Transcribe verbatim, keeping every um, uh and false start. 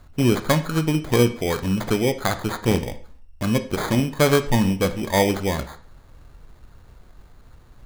He was comfortably cared for in Mister Wilcox's stable, and looked the same clever pony that he always was.